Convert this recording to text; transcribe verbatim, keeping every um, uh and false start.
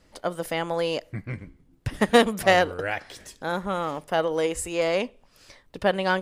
of the family Pet, uh-huh, Petalaceae. Depending on